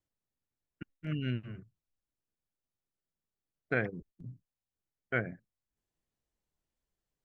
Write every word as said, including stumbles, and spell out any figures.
嗯，对对。